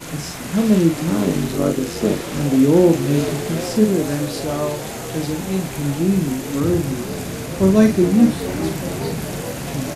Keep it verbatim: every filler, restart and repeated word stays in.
How many times are the sick and the old made to consider themselves as an inconvenient burden, or like a useless person?